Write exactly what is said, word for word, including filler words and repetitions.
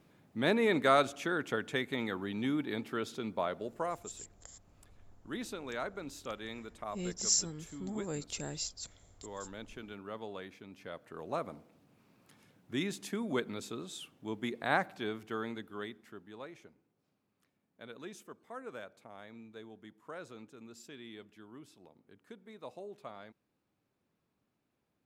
Many in God's church are taking a renewed interest in Bible prophecy. Recently, I've been studying the topic of the two witnesses who are mentioned in Revelation chapter eleven. These two witnesses will be active during the Great Tribulation. And at least for part of that time, they will be present in the city of Jerusalem. It could be the whole time.